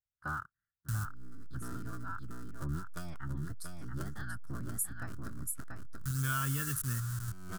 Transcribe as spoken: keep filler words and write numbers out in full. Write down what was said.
か、まあ、そういうのがいろいろ見て、あの、見て、嫌だな、こういう世界、こういう世界と。ああ、嫌ですね。